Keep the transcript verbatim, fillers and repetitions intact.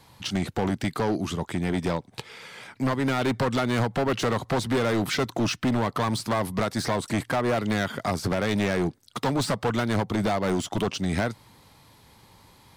politikov už roky nevidel. Novinári podľa neho po večeroch pozbierajú všetku špinu a klamstvá v bratislavských kaviarniach a zverejnia ju. K tomu sa podľa neho pridávajú skutoční herci